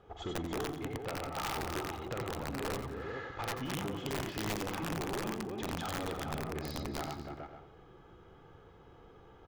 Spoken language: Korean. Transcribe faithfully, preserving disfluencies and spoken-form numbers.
소리로 일단 나오고 있다고 하는데요. 바로 이 목소리 주인공 한 곡을 지금 자막으로 담아보겠습니다.